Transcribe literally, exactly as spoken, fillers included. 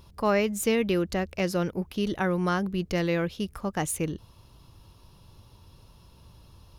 কয়েৎজেৰ দেউতাক এজন উকীল আৰু মাক বিদ্যালয়ৰ শিক্ষক আছিল।